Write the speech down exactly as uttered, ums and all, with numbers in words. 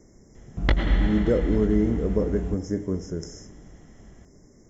without worrying about the consequences.